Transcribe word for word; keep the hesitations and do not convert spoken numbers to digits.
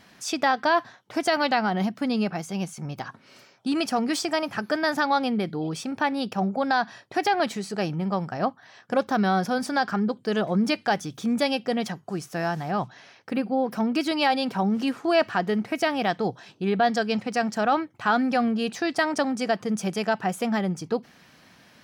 치다가 퇴장을 당하는 해프닝이 발생했습니다. 이미 정규 시간이 다 끝난 상황인데도 심판이 경고나 퇴장을 줄 수가 있는 건가요? 그렇다면 선수나 감독들은 언제까지 긴장의 끈을 잡고 있어야 하나요? 그리고 경기 중이 아닌 경기 후에 받은 퇴장이라도 일반적인 퇴장처럼 다음 경기 출장 정지 같은 제재가 발생하는지도